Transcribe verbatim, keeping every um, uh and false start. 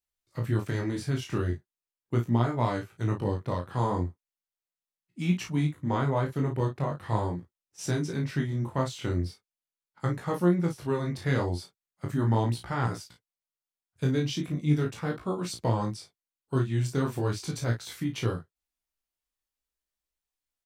of your family's history with my life in a book dot com. Each week, my life in a book dot com sends intriguing questions, uncovering the thrilling tales of your mom's past, and then she can either type her response or use their voice-to-text feature.